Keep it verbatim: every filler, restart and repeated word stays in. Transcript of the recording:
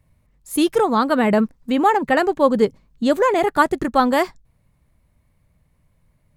சீக்கிரம் வாங்க மேடம், விமானம் கிளம்ப போகுது. எவ்ளோ நேரம் காத்துட்டு இருப்பாங்க?